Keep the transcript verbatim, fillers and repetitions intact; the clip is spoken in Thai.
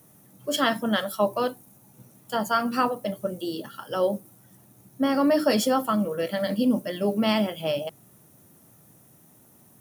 ผู้ชายคนนั้นเขาก็จะสร้างภาพว่าเป็นคนดีอะค่ะแล้วแม่ก็ไม่เคยเชื่อฟังหนูเลยทั้งๆที่หนูเป็นลูกแม่แท้ๆ